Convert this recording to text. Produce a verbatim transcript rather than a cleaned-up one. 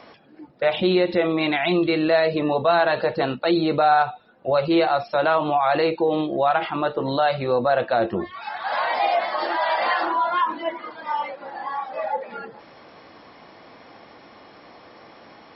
تحية من عند الله مباركة طيبة وهي السلام عليكم ورحمة الله وبركاته.